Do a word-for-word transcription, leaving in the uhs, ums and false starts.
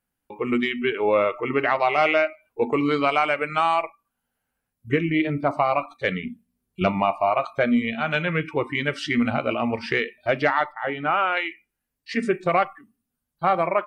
وكل دي وكل بدعة ضلالة وكل ذي ضلالة بالنار. قال لي أنت فارقتني، لما فارقتني أنا نمت وفي نفسي من هذا الأمر شيء، هجعت عيناي، شفت ركب، هذا الركب